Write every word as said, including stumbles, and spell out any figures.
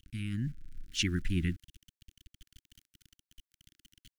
Anne, she repeated.